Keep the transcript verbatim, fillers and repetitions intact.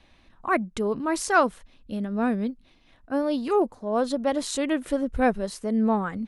I'd do it myself in a moment, only your claws are better suited for the purpose than mine.